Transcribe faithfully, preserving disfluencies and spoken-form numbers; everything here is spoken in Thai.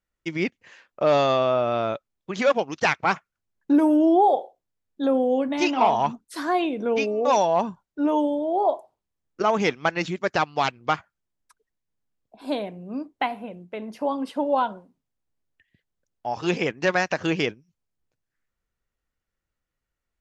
ชีวิตเอ่อคุณคิดว่าผมรู้จักปะรู้ รู้แน่จริงเหรอนอน ใช่ รู้ จริงเหรอรู้ เราเห็นมันในชีวิตประจำวันปะเห็นแต่เห็นเป็นช่วงช่วงอ๋อคือเห็นใช่ไหมแต่คือเห็น